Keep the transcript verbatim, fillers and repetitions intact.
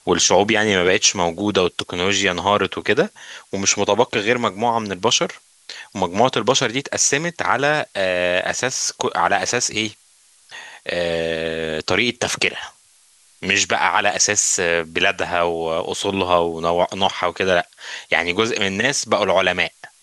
والشعوب يعني ما بقتش موجودة والتكنولوجيا انهارت وكده، ومش متبقي غير مجموعة من البشر. ومجموعة البشر دي اتقسمت على آه، أساس على أساس إيه؟ آه، طريقة تفكيرها. مش بقى على أساس آه، بلادها وأصولها ونوعها وكده، لأ. يعني جزء من الناس بقوا العلماء،